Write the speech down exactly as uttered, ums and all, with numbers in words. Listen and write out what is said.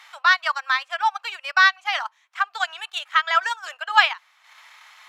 อยู่บ้านเดียวกันไหมเชื้อโรคมันก็อยู่ในบ้านไม่ใช่เหรอทำตัวอย่างนี้ไม่กี่ครั้งแล้วเรื่องอื่นก็ด้วยอ่ะ